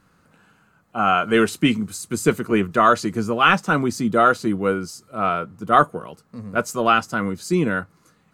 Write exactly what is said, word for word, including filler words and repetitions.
uh, they were speaking specifically of Darcy, because the last time we see Darcy was uh, the Dark World. Mm-hmm. That's the last time we've seen her.